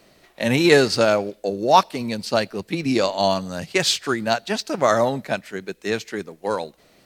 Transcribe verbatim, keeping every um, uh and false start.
And he is a, a walking encyclopedia on the history, not just of our own country, but the history of the world.